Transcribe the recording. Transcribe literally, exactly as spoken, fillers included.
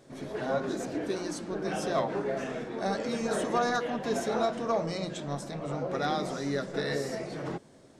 que tem esse potencial. E isso vai acontecer naturalmente, nós temos um prazo aí até